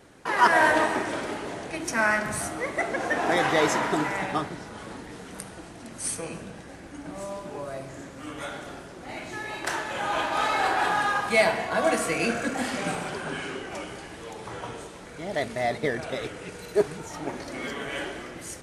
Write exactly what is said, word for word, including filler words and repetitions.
Good times. Look at Jason come down. Let's see. Oh boy. Yeah, I want to see. You had a bad hair day.